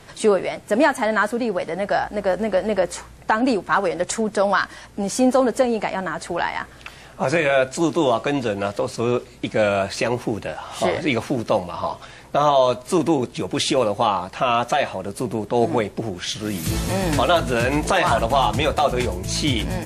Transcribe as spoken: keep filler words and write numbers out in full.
徐委员，怎么样才能拿出立委的那个、那个、那个、那个当立法委员的初衷啊？你心中的正义感要拿出来啊！啊，这个制度啊跟人呢都是一个相互的，哈、哦，是一个互动嘛，哈、哦。然后制度久不修的话，它再好的制度都会不合时宜。嗯，好、哦，那人再好的话，没有道德勇气。嗯